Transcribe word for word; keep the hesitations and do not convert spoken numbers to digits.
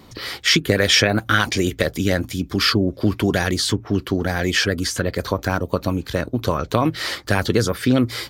sikeresen átlépett ilyen típusú kulturális, szubkulturális regisztereket, határokat, amikre utaltam. Tehát, hogy ez a film